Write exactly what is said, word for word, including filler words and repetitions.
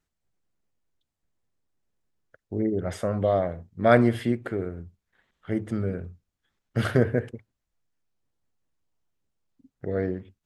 Oui, la samba, magnifique euh, rythme. Oui.